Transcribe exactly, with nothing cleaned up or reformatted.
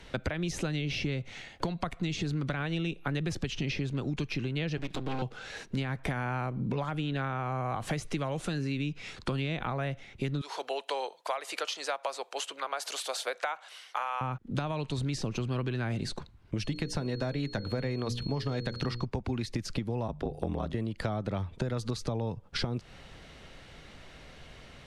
premyslenejšie, kompaktnejšie sme bránili a nebezpečnejšie sme útočili. Nie, že by to bolo nejaká lavína, festival ofenzívy, to nie, ale jednoducho bol to kvalifikačný zápas o postup na majstrovstvá sveta a dávalo to zmysel, čo sme robili na ihrisku. Vždy, keď sa nedarí, tak verejnosť možno aj tak trošku populisticky volá po omladení kádra. Teraz dostalo šancu